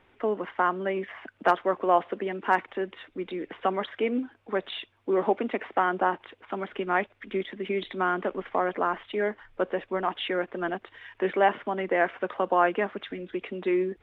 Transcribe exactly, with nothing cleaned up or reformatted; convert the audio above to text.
with families, that work will also be impacted. We do a summer scheme, which we were hoping to expand that summer scheme out due to the huge demand that was for it last year, but that we're not sure at the minute. There's less money there for the Club Oiga, which means we can do